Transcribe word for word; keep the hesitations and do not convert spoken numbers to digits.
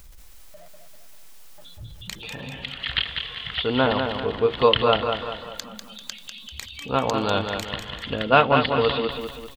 Okay. So now we've, we've got that. That one there. Now that one's got